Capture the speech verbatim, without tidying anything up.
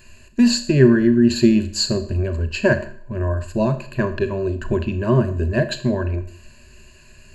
This theory received something of a check when our flock counted only twenty-nine the next morning.